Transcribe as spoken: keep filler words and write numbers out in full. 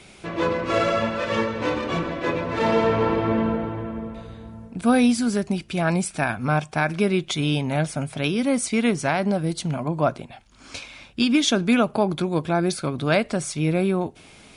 Dvoje izuzetnih pijanista, Marta Argerich i Nelson Freire, sviraju zajedno već mnogo godina. I više od bilo kog drugog klavirskog dueta sviraju